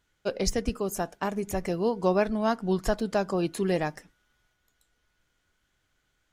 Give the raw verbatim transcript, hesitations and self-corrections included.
Ondorioz estetikotzat har ditzakegu gobernuak bultzatutako itzulerak.